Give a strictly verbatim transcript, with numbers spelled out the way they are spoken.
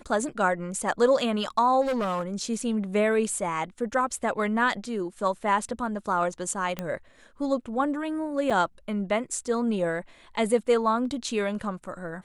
Pleasant Garden sat little Annie all alone, and she seemed very sad, for drops that were not dew fell fast upon the flowers beside her, who looked wonderingly up and bent still nearer, as if they longed to cheer and comfort her.